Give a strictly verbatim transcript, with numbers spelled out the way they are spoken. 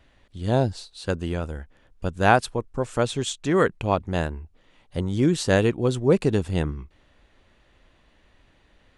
"Yes," said the other, "but that's what Professor Stewart taught men, and you said it was wicked of him."